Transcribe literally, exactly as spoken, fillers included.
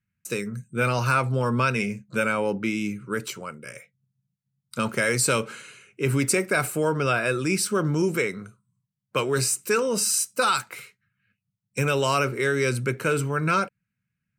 then I'll have more money, then I will be rich one day. Okay, so if we take that formula, at least we're moving, but we're still stuck in a lot of areas because we're not